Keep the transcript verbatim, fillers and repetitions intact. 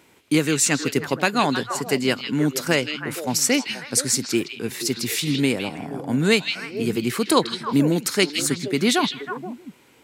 Il y avait aussi un côté propagande, c'est-à-dire montrer aux Français, parce que c'était euh, c'était filmé alors en, en muet, et il y avait des photos, mais montrer qu'ils s'occupaient des gens.